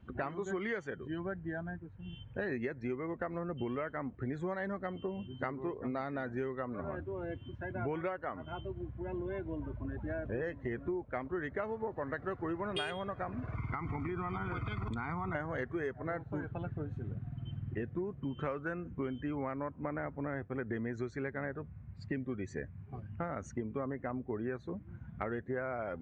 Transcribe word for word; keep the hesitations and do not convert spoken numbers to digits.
কামটো চলি আছে তো জিঅ' বেগ দিয়া নাই কৈছে এই ইয়াত জিঅ' বেগৰ কাম নহয় বোল্ডাৰ কাম ফিনিছ হোৱা নাই নহয় কামটো কামটো না না জিঅ' কাম নহয় এইটো একটো সাইড বোল্ডাৰ কাম আধাটো পুৰা লয়ে গ'ল দেখোন এতিয়া এই সেইটো কামটো ৰিকাভ হ'ব কন্ট্ৰাক্টৰ কৰিব না নাই হোৱা কাম কাম কমপ্লিট হোৱা নাই নাই হোৱা নাই হোৱা এইটো আপোনাৰ এফালে কৰিছিল এইটো টু থাউজেণ্ড টুৱেণ্টি ওৱানত মানে আপোনাৰ এফালে ডেমেজ হৈছিলে কাৰণে এইটো স্কিমটো দিছে হা স্কিমটো আমি কাম কৰি আছো আৰু এতিয়া